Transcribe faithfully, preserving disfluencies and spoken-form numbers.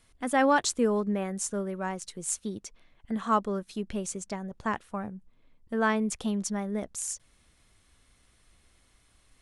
As I watched the old man slowly rise to his feet and hobble a few paces down the platform, the lines came to my lips.